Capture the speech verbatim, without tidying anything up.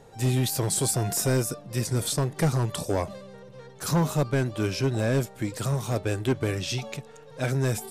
dix-huit cent soixante-seize à mille neuf cent quarante-trois. Grand rabbin de Genève puis grand rabbin de Belgique, Ernest